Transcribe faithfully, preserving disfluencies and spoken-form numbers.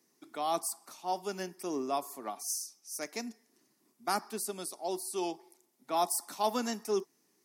God's covenantal love for us. Second, baptism is also God's covenantal